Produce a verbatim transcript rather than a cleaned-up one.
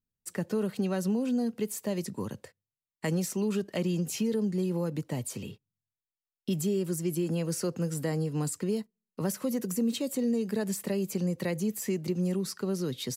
с которых невозможно представить город. Они служат ориентиром для его обитателей. Идея возведения высотных зданий в Москве восходит к замечательной градостроительной традиции древнерусского зодчества.